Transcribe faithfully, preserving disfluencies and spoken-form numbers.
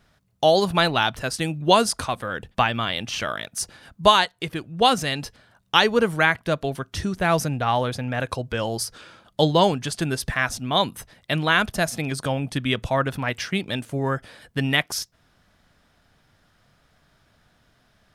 all of my lab testing was covered by my insurance. But if it wasn't, I would have racked up over two thousand dollars in medical bills alone just in this past month. And lab testing is going to be a part of my treatment for the next